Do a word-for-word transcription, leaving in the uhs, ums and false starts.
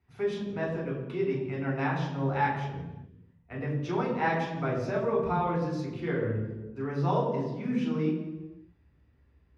efficient method of getting international action. And if joint action by several powers is secured, the result is usually